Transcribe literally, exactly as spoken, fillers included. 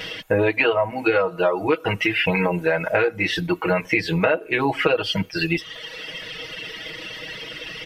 Dagi ɣamugra dɛewwiq n tifin n umdan ara d-isdukklen tizemmar i ufares n tezlit.